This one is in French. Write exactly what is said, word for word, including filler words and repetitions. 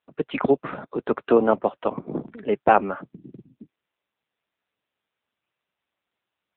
un petit groupe autochtone important, les Pam.